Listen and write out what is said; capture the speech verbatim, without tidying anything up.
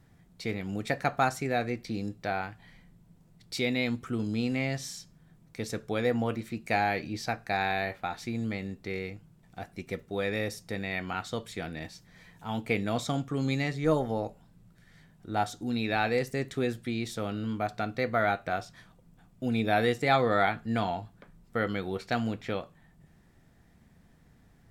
tienen mucha capacidad de tinta, tienen plumines que se puede modificar y sacar fácilmente, así que puedes tener más opciones. Aunque no son plumines JoWo, las unidades de TWSBI son bastante baratas. Unidades de Aurora no, pero me gusta mucho.